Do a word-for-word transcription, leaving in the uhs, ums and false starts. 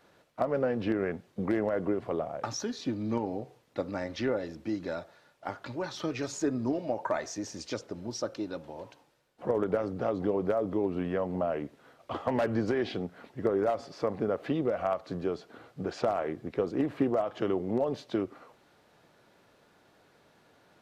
I'm a Nigerian, green, white, green for life. And since you know that Nigeria is bigger, uh, can we as well just say no more crisis? It's just the Musa Keita board? Probably that's, that's go, that goes beyond my, my decision, because that's something that FIBA have to just decide. Because if FIBA actually wants to